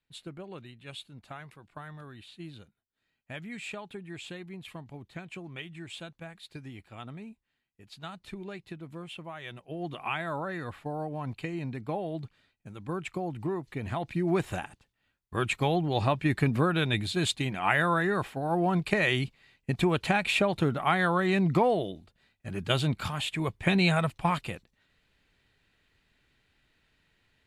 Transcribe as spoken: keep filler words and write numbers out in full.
stability just in time for primary season. Have you sheltered your savings from potential major setbacks to the economy? It's not too late to diversify an old I R A or four oh one k into gold, and the Birch Gold Group can help you with that. Birch Gold will help you convert an existing I R A or four oh one k into a tax-sheltered I R A in gold, and it doesn't cost you a penny out of pocket.